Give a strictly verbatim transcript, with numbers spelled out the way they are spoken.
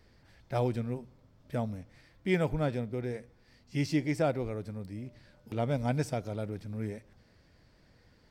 ဒါကိုကျွန်တော်တို့ပြောင်းမယ်ပြီးရင်တော့ခုနကကျွန်တော်ပြောတဲ့ရေရှည်ကိစ္စအတွက်ကတော့ကျွန်တော်ဒီလာမယ့်ငါးနှစ်စာကာလအတွက်ကျွန်တော်တို့ရဲ့